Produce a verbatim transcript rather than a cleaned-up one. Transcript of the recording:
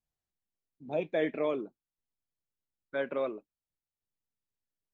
भाई petrol. Petrol.